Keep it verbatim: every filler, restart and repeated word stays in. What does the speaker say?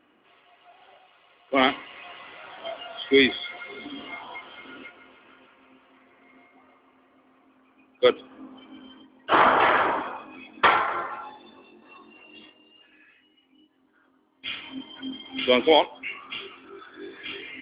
Voilà. Squeeze. Good. Go on, come on.